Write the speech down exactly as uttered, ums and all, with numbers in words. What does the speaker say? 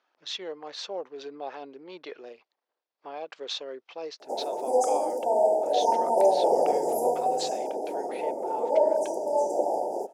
Monsieur, my sword was in my hand immediately. My adversary placed himself on guard. I struck his sword over the palisade and threw him after it.